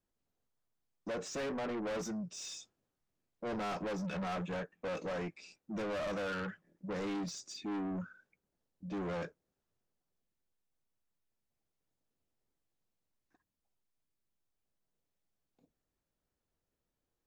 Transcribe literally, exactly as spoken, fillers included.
let's say money wasn't, well, not wasn't an object, but like there were other ways to do it.